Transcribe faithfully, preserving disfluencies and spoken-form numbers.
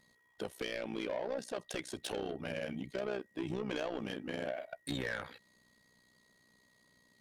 the family, all that stuff takes a toll, man. You gotta, the human element, man. Yeah.